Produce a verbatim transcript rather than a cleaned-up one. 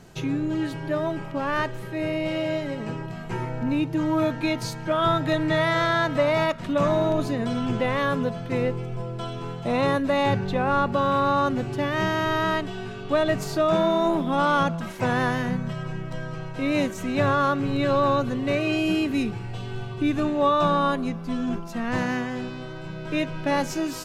Shoes don't quite fit. Need to work it stronger now. They're closing down the pit. And that job on the Tyne, well, it's so hard to find. It's the Army or the Navy, either one you do time. It passes